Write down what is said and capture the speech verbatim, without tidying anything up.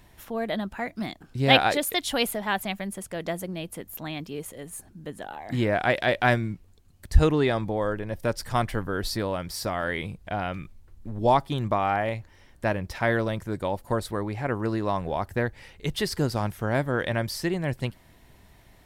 afford an apartment. Yeah, like I, just the choice of how San Francisco designates its land use is bizarre. Yeah, I, I, I'm totally on board, and if that's controversial, I'm sorry. Um, walking by that entire length of the golf course where we had a really long walk there, it just goes on forever, and I'm sitting there thinking,